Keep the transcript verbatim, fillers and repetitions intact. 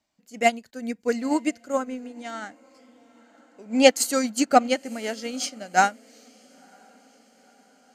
Тебя никто не полюбит, кроме меня. Нет, все, иди ко мне, ты моя женщина, да.